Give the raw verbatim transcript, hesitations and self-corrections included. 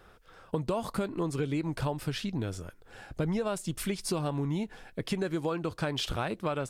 Und doch könnten unsere Leben kaum verschiedener sein. Bei mir war es die Pflicht zur Harmonie. Kinder, wir wollen doch keinen Streit, war das